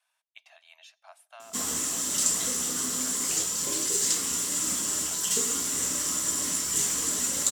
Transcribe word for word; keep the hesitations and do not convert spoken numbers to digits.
Italienische Pasta.